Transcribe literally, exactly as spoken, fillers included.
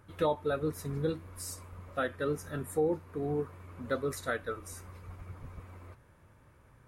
three top-level singles titles and four tour doubles titles.